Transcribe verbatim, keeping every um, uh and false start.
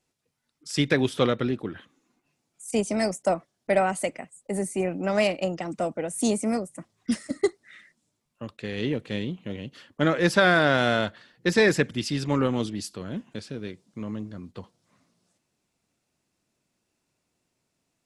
¿Sí te gustó la película? Sí, sí me gustó, pero a secas. Es decir, no me encantó, pero sí, sí me gustó. Ok, ok, ok. Bueno, esa, ese escepticismo lo hemos visto, ¿eh? Ese de no me encantó.